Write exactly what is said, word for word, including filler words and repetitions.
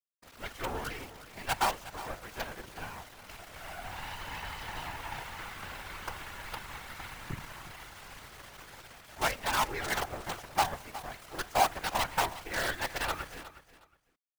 majority in the House of Representatives now. Right now, we are in a